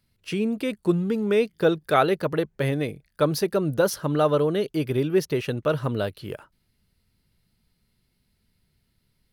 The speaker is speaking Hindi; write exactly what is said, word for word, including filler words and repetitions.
चीन के कुनमिंग में कल काले कपड़े पहने कम से कम दस हमलावरों ने एक रेलवे स्टेशन पर हमला किया।